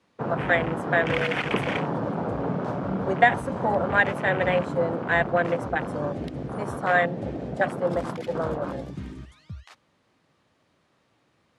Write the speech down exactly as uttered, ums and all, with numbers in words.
my friends, family, and with that support and my determination, I have won this battle. This time, Justin messed with the wrong woman.